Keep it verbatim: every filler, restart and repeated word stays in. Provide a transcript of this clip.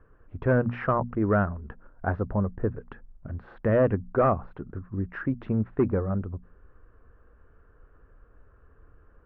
He turned sharply round, as upon a pivot, and stared aghast at the retreating figure under the